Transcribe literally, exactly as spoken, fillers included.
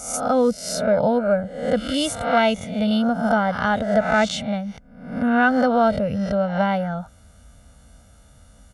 Oaths were over. The priest wiped the name of God out of the parchment and wrung the water into a vial.